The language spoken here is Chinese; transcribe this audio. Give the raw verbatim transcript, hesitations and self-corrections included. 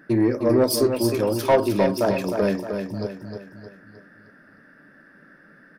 于俄罗斯足球超级联赛球队。